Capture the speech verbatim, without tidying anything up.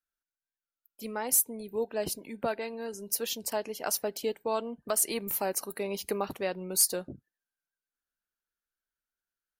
Die meisten niveaugleichen Übergänge sind zwischenzeitlich asphaltiert worden, was ebenfalls rückgängig gemacht werden müsste.